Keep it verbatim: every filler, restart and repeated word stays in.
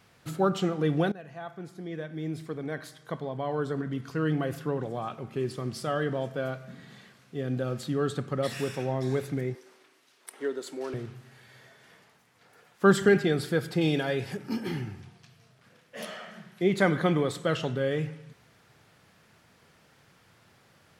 Unfortunately, when that happens to me, that means for the next couple of hours, I'm going to be clearing my throat a lot, okay? So I'm sorry about that, and uh, it's yours to put up with along with me here this morning. First Corinthians fifteen, I, anytime we come to a special day,